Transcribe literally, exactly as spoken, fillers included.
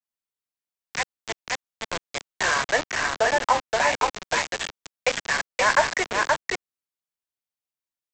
Namen sollen auch bereit sein.